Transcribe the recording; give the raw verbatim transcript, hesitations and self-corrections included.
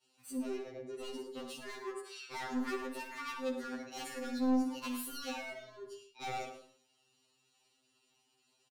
Si vous avez des questions à on va peut-être quand même être dans une vie assez